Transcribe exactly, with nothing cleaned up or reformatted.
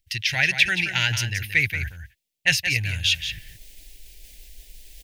to try to turn the odds in their favor. Espionage.